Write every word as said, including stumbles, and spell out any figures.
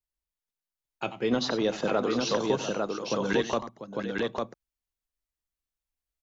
Apenas había cerrado los ojos cuando el eco